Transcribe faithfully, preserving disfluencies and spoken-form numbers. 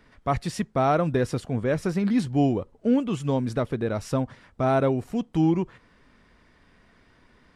participaram dessas conversas em Lisboa. Um dos nomes da federação para o futuro